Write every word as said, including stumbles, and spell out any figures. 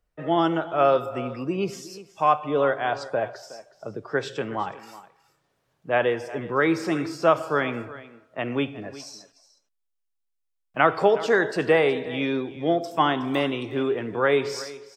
one of the least popular aspects of the Christian life. That is, embracing suffering and weakness. In our culture today, you won't find many who embrace